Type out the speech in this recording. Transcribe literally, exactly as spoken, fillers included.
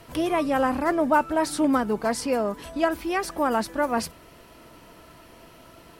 que era i a les renovables suma educació i el fiasco a les proves